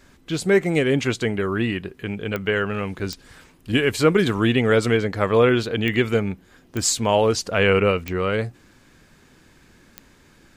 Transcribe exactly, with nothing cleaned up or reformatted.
just making it interesting to read in, in a bare minimum. Because if somebody's reading resumes and cover letters and you give them the smallest iota of joy,